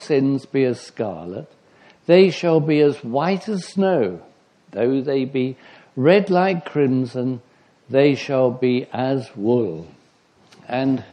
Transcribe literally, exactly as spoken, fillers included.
sins be as scarlet, they shall be as white as snow. Though they be red like crimson, they shall be as wool. And